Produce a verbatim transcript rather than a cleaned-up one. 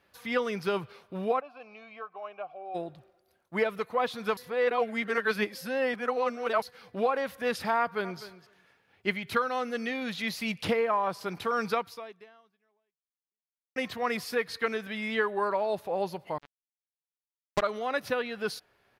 feelings of what is a new year going to hold? We have the questions of, what if this happens? If you turn on the news, you see chaos and turns upside down. twenty twenty-six is going to be the year where it all falls apart. But I want to tell you this,